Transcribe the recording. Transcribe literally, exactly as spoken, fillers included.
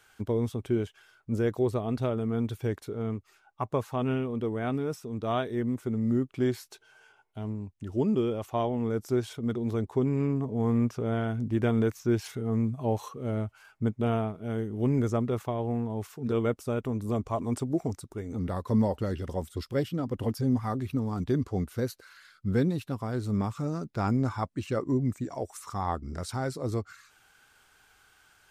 Und bei uns natürlich ein sehr großer Anteil im Endeffekt ähm, Upper Funnel und Awareness und da eben für eine möglichst ähm, die runde Erfahrung letztlich mit unseren Kunden und äh, die dann letztlich ähm, auch äh, mit einer äh, runden Gesamterfahrung auf unsere Webseite und unseren Partnern zur Buchung zu bringen. Und da kommen wir auch gleich darauf zu sprechen, aber trotzdem hake ich nochmal an dem Punkt fest. Wenn ich eine Reise mache, dann habe ich ja irgendwie auch Fragen. Das heißt also,